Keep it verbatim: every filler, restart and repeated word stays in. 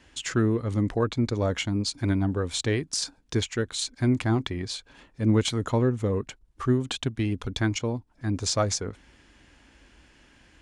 It's true of important elections in a number of states, districts, and counties in which the colored vote proved to be potential and decisive.